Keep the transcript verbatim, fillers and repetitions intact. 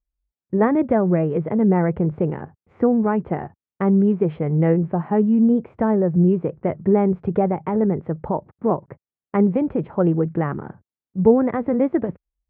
Lana Del Rey is an American singer, songwriter, and musician known for her unique style of music that blends together elements of pop, rock, and vintage Hollywood glamour. Born as Elizabeth